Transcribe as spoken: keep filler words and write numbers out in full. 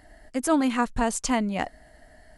It's only half past ten yet.